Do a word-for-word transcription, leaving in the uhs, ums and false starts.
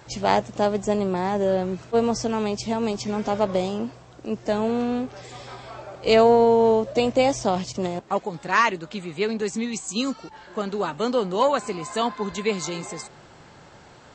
motivada, estava desanimada, emocionalmente realmente não estava bem, então eu tentei a sorte, né? Ao contrário do que viveu em dois mil e cinco, quando abandonou a seleção por divergências